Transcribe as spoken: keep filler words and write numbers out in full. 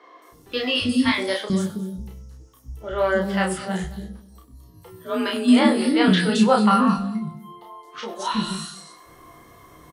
病历你看人家说多少？我说猜不出来。他说每年两辆车一万八。我说哇。